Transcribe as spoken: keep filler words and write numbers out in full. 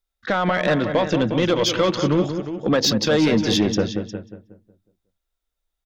De kamer en het bad in het midden was groot genoeg om met z'n tweeën in te zitten.